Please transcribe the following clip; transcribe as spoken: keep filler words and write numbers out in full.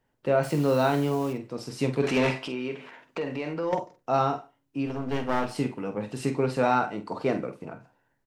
te va haciendo daño y entonces siempre tienes que ir tendiendo a ir donde va el círculo, pero este círculo se va encogiendo al final.